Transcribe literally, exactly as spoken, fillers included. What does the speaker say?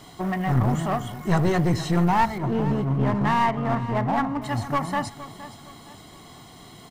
rusos. Y había diccionarios. Y diccionarios, y había muchas cosas